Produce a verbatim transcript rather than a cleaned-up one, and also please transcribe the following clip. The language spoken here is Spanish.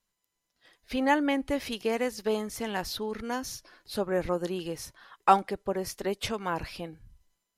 Finalmente Figueres vence en las urnas sobre Rodríguez, aunque por estrecho margen.